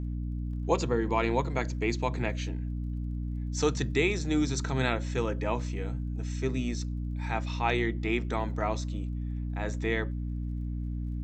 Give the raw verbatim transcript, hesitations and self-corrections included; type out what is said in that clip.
What's up, everybody, and welcome back to Baseball Connection. So today's news is coming out of Philadelphia. The Phillies have hired Dave Dombrowski as their